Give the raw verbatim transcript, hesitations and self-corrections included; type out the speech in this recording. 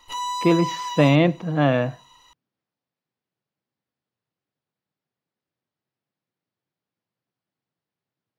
Que ele senta, é.